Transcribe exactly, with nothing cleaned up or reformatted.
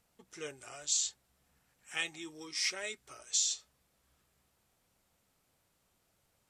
discipline us, and He will shape us.